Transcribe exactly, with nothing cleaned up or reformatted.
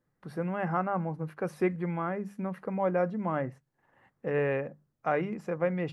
Pra você não errar na mão, senão fica seco demais, senão fica molhado demais. É, aí você vai mexer.